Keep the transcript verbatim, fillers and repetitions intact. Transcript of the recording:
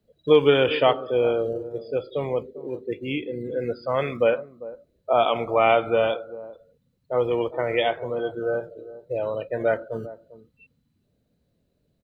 a little bit of a shock to the system with, with the heat and, and the sun, but uh, I'm glad that I was able to kind of get acclimated to that. Yeah, when I came back from